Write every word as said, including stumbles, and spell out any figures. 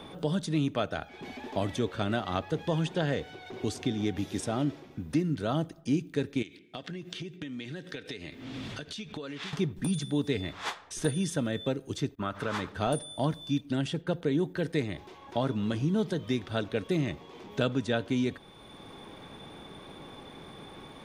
पहुंच नहीं पाता और जो खाना आप तक पहुंचता है उसके लिए भी किसान दिन रात एक करके अपने खेत में मेहनत करते हैं, अच्छी क्वालिटी के बीज बोते हैं, सही समय पर उचित मात्रा में खाद और कीटनाशक का प्रयोग करते हैं और महीनों तक देखभाल करते हैं, तब जाके ये